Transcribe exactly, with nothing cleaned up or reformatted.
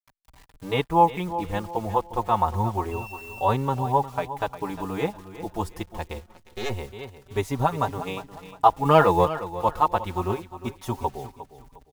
Networking ইভেণ্টসমূহত থকা মানুহবোৰেও অইন মানুহক সাক্ষাৎ কৰিবলৈ উপস্থিত থাকে। সেয়েহে বেছিভাগ মানুহেই আপোনাৰ লগত কথা পাতিবলৈ ইচ্ছুক হ'ব।